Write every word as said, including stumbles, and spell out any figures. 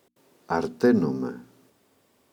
Αρτένομε.